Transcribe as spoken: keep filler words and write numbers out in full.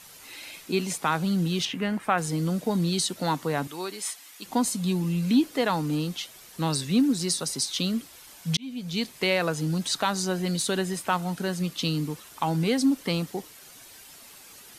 Ele estava em Michigan fazendo um comício com apoiadores e conseguiu literalmente, nós vimos isso assistindo, dividir telas. Em muitos casos as emissoras estavam transmitindo ao mesmo tempo